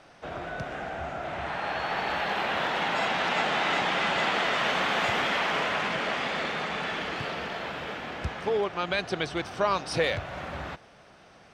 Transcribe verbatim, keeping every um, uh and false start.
Forward momentum is with France here.